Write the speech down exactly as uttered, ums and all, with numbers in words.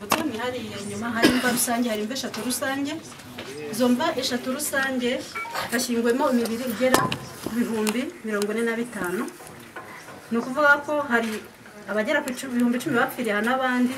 Tumi hari inyuma hari imva rusange hari imva eshatu rusange zomba eshatu rusange hashingwemo imibiri igera ibihumbi mirongo ine na bitanu no kuvuga ko hari abagera ku bihumbi icumi bapfiriye n'abandi